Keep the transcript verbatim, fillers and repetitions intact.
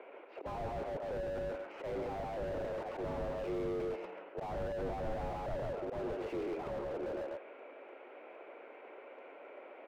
Water, water, water, one to two gallons a minute.